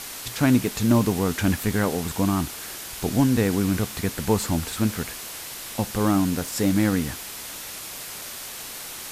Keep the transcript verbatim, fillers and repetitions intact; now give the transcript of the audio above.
trying to get to know the world, trying to figure out what was going on. But one day we went up to get the bus home to Swinford, up around that same area.